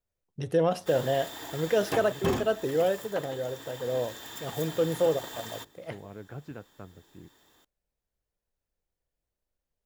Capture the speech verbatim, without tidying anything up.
似てましたよね。昔から聞いたらって言われてたのは言われてたけど、いや、本当にそうだったんだっそう、て。あれガチだったんだっていう。